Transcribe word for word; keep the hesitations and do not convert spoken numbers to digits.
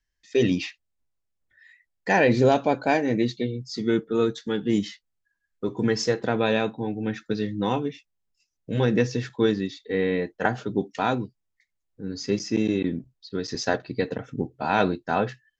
feliz. Cara, de lá pra cá, né, desde que a gente se viu pela última vez, eu comecei a trabalhar com algumas coisas novas. Uma dessas coisas é tráfego pago. Eu não sei se, se você sabe o que que é tráfego pago e tal,